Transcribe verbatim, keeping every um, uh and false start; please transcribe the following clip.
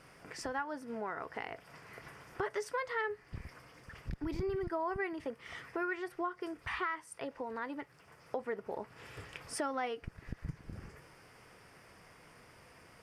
So that was more okay. But this one time, we didn't even go over anything. We were just walking past a pool, not even over the pool. So like,